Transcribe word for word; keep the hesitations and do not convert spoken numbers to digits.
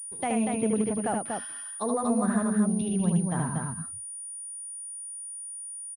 Dan kita boleh cakap Allah memahami diri wanita.